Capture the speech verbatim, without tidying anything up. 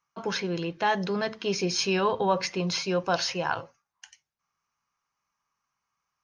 la possibilitat d'una adquisició o extinció parcial.